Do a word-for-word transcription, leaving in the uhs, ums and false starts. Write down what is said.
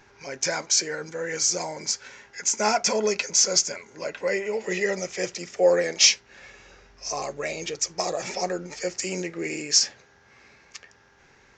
my temps here in various zones. It's not totally consistent. Like right over here in the fifty-four inch uh, range, it's about one hundred fifteen degrees.